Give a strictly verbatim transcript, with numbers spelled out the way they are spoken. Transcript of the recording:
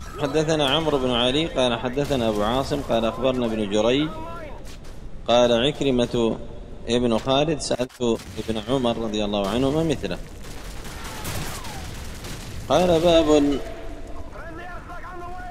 حدثنا عمرو بن علي قال حدثنا أبو عاصم قال أخبرنا ابن جريج قال عكرمة ابن خالد سألت ابن عمر رضي الله عنهما مثله. قال باب